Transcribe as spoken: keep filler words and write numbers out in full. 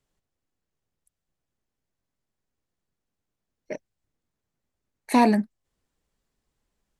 فعلا.